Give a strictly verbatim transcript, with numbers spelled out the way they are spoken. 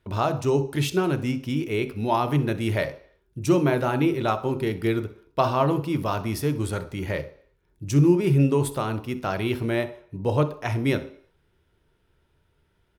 بھا جو کرشنا ندی کی ایک معاون ندی ہے جو میدانی علاقوں کے گرد پہاڑوں کی وادی سے گزرتی ہے۔ جنوبی ہندوستان کی تاریخ میں بہت اہمیت